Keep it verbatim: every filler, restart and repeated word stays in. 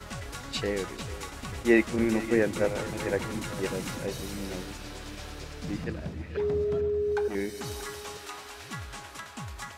Chévere. Y ahí uno no podía entrar, era que ni siquiera a esos minutos. Dice la